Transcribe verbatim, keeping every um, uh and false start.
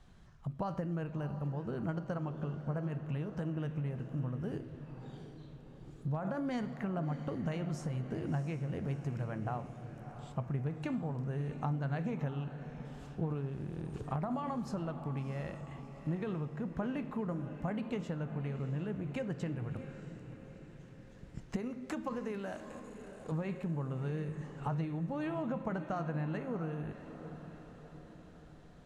அப்பா தென்மேற்கில் இருக்கும்போது நடுத்தர மக்கள் வடமேற்குலேயோ தென்கிழக்குலேயோ இருக்கும் பொழுது வடமேற்கில் மட்டும் தயவு செய்து நகைகளை வைத்து விட வேண்டாம். அப்படி வைக்கும் பொழுது அந்த நகைகள் ஒரு அடமானம் செல்லக்கூடிய நிகழ்வுக்கு பள்ளிக்கூடம் படிக்க செல்லக்கூடிய ஒரு நிலைமைக்கு அதை சென்றுவிடும். தெற்கு பகுதியில் வைக்கும் பொழுது அதை உபயோகப்படுத்தாத நிலை ஒரு